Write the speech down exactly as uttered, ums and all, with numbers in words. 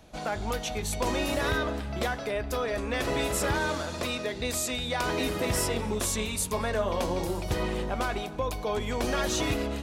Tak mlčky vzpomínám, jaké to je nebýt sám. Víte, kdysi já i ty si musí vzpomenout. Malý pokojů našich